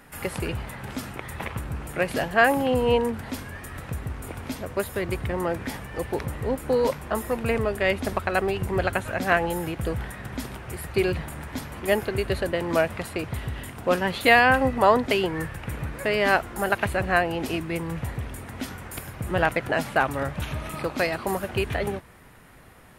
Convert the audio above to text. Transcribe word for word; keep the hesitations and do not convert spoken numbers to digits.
kasi fresh ang hangin. Tapos pwede kang mag-upo-upo. Ang problema guys, napakalamig, malakas ang hangin dito. Still, ganito dito sa Denmark kasi wala siyang mountain. Kaya malakas ang hangin even malapit na ang summer. So kaya kung makikita nyo